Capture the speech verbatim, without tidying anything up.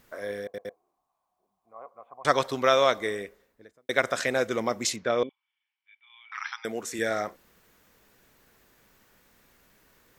Eh, nos hemos acostumbrado a que el stand de Cartagena es de los más visitados de toda la región de Murcia.